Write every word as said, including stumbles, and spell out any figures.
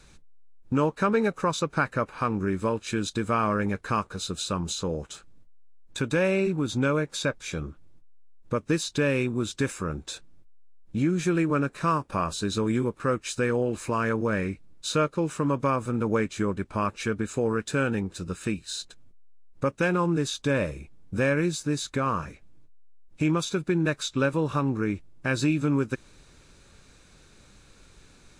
nor coming across a pack of hungry vultures devouring a carcass of some sort. Today was no exception. But this day was different. Usually when a car passes or you approach, they all fly away, circle from above and await your departure before returning to the feast. But then on this day, there is this guy. He must have been next level hungry, as even with the